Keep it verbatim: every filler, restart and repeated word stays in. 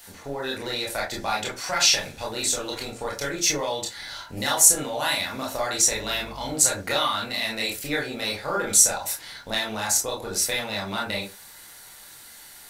Reportedly affected by depression, police are looking for thirty-two-year-old Nelson Lamb. Authorities say Lamb owns a gun and they fear he may hurt himself. Lamb last spoke with his family on Monday.